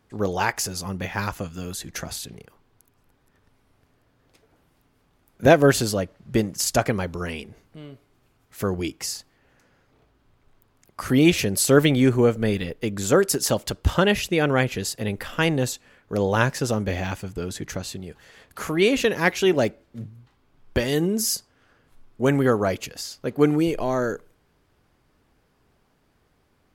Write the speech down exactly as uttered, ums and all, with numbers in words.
relaxes on behalf of those who trust in you. That verse has like been stuck in my brain mm. for weeks. Creation, serving you who have made it, exerts itself to punish the unrighteous and in kindness relaxes on behalf of those who trust in you. Creation actually like bends when we are righteous. Like when we are